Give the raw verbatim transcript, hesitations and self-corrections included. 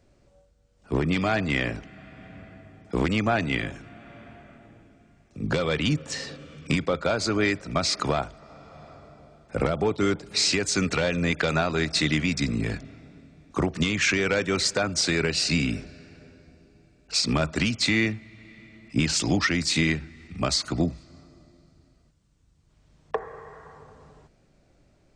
Внимание! Внимание! Говорит и показывает Москва. Работают все центральные каналы телевидения, крупнейшие радиостанции России. Смотрите и слушайте Москву.